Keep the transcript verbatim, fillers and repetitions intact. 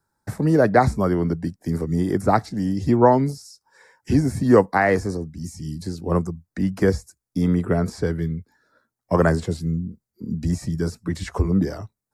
For me, like, that's not even the big thing for me. It's actually, he runs, he's the C E O of I S S of B C, which is one of the biggest immigrant serving organizations in B C, that's British Columbia.